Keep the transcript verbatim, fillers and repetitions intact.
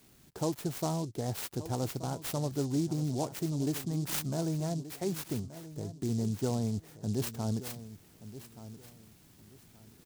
culture file guests to tell us about some of the reading, watching, listening, smelling and tasting they've been enjoying. And this time it's